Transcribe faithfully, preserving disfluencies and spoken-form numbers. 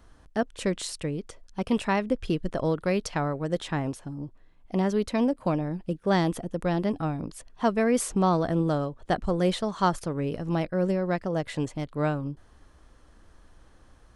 Up Church Street, I contrived to peep at the old gray tower where the chimes hung, and as we turned the corner, a glance at the Brandon Arms, how very small and low that palatial hostelry of my earlier recollections had grown.